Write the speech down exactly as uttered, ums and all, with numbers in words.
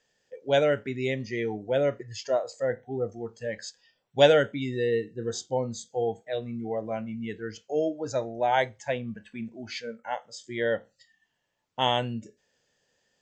whether it be the M J O, whether it be the stratospheric polar vortex, whether it be the, the response of El Nino or La Nina, there's always a lag time between ocean and atmosphere. And